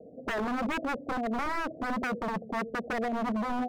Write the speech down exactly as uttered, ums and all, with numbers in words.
So, mga bit, gusto na lang, one, two, three, four, six, seven, eight, nine,